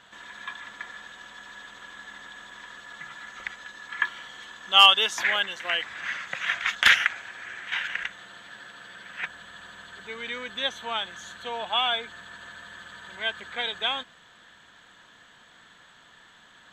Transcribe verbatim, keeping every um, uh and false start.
No, this one is like, what do we do with this one? It's so high, and we have to cut it down.